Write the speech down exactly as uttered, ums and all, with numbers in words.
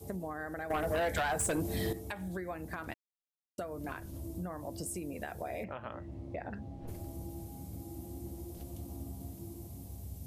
I'm warm and I want to wear a dress, and everyone comments. So not normal to see me that way. Uh-huh. Yeah.